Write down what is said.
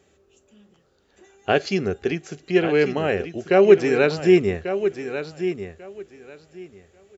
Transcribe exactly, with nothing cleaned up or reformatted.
афина тридцать первое мая у кого день рождения